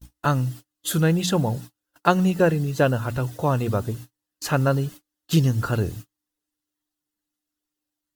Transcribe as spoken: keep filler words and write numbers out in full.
आं सुनायनि समाव आंनि गारिनि जानो हाथाव खहानि बागै साननानै गिनो ओंखारो।